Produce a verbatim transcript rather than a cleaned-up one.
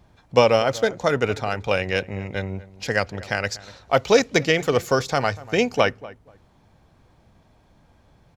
But uh, I've spent quite a bit of time playing it and, and checking out the mechanics. I played the game for the first time, I think, like